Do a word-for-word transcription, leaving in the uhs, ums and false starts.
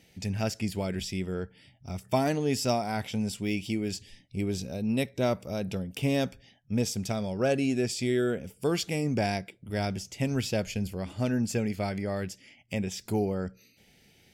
Huskies wide receiver. Uh, finally saw action this week. He was he was uh, nicked up uh, during camp, missed some time already this year. First game back, grabs ten receptions for one hundred seventy-five yards and a score.